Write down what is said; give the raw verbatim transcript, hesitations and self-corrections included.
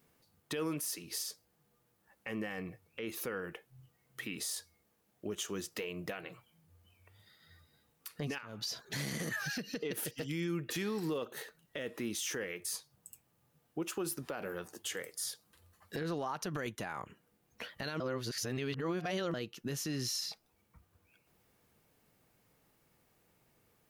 Dylan Cease, and then a third piece, which was Dane Dunning. Thanks, now, Cubs. If you do look at these trades, which was the better of the trades? There's a lot to break down. And I'm there was because I knew you're with Baylor. Like, this is